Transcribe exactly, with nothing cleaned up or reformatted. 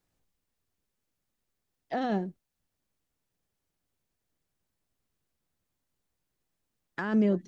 Ah, ah, meu